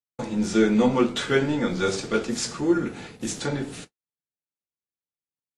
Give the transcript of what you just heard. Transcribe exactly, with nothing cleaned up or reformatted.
in the normal training on the osteopathic school is twenty